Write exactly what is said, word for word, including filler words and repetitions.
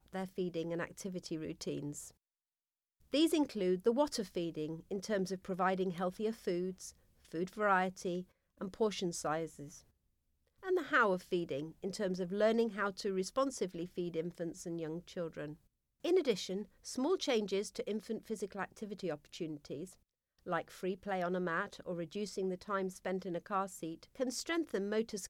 their feeding and activity routines. These include the what of feeding in terms of providing healthier foods, food variety and portion sizes, and the how of feeding in terms of learning how to responsively feed infants and young children. In addition, small changes to infant physical activity opportunities, like free play on a mat or reducing the time spent in a car seat, can strengthen motor